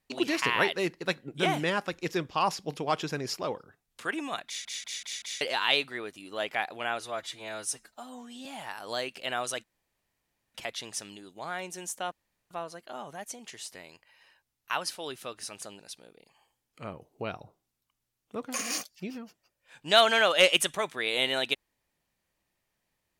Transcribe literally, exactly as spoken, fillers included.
equidistant, right? They, like the yeah. math, like it's impossible to watch this any slower. Pretty much. I agree with you. Like I, when I was watching it, I was like, oh yeah, like, and I was like catching some new lines and stuff. I was like, oh, that's interesting. I was fully focused on something in this movie. Oh well. Okay, you know. No, no, no. It, it's appropriate, and like. It,